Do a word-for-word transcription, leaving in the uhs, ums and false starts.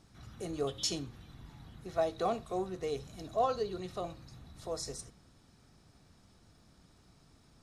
in your team if I don't go there in all the uniformed forces.